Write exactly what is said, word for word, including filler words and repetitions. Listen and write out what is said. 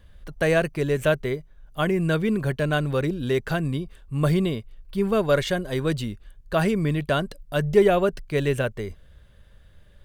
तयार केले जाते आणि नवीन घटनांवरील लेखांनी महिने किंवा वर्षांऐवजी काही मिनिटांत अद्ययावत केले जाते.